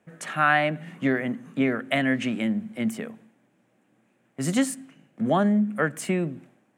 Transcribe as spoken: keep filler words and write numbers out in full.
time your, in, your energy in, into? Is it just one or two